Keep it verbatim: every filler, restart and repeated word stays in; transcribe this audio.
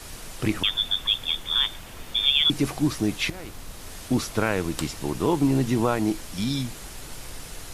Приходите вкусный чай, устраивайтесь поудобнее на диване и...